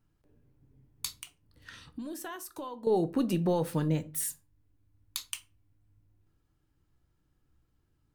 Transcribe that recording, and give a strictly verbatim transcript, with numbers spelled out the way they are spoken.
Musa score goal, put the ball for net.